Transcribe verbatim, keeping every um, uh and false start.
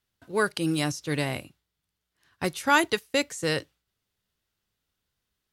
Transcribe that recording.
working yesterday. I tried to fix it,